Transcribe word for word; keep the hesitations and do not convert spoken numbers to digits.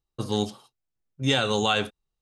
The yeah, the live